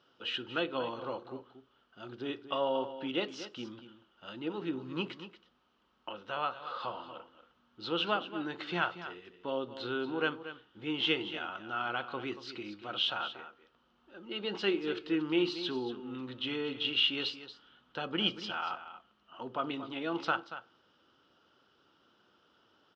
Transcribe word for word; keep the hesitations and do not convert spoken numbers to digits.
siódmego roku, gdy o Pileckim nie mówił nikt, oddała honor. Złożyła kwiaty pod murem więzienia na Rakowieckiej w Warszawie. Mniej więcej w tym miejscu, gdzie dziś jest tablica upamiętniająca